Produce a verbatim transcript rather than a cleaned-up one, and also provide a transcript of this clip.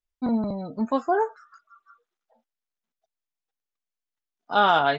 Mm, ¿un fósforo? Ay,